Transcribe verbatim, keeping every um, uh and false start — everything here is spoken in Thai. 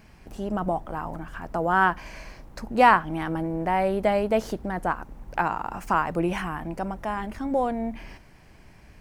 ที่มาบอกเรานะคะแต่ว่าทุกอย่างเนี่ยมันได้ได้ได้คิดมาจากฝ่ายบริหารกรรมการข้างบน